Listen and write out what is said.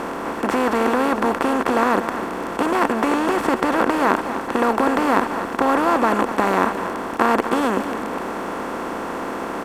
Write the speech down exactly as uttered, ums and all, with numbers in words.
ᱡᱮ railway booking clerk ᱤᱧᱟᱹᱜ ᱫᱤল্ᱞᱤ ᱥᱮᱴᱮᱨᱚᱜ ᱨᱮᱭᱟᱜ ᱞᱚᱜᱚᱱ ᱨᱮᱭᱟᱜ ᱯᱚᱨᱣᱟ ᱵᱟᱹᱱᱩᱜ ᱛᱟᱭᱟ ᱟᱨ ᱤᱧ